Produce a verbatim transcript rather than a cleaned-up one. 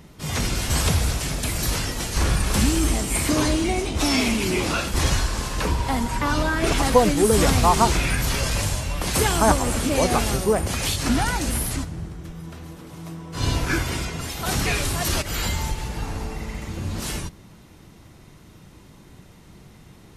窜出了两大汉，还好我长得帅。